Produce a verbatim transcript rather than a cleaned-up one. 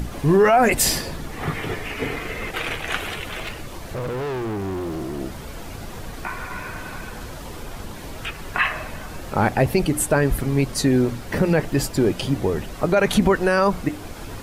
Right. Oh. I, I think it's time for me to connect this to a keyboard. I've got a keyboard now. The